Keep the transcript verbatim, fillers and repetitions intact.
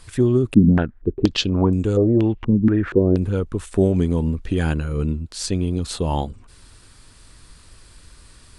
If you're looking at the kitchen window, you'll probably find her performing on the piano and singing a song.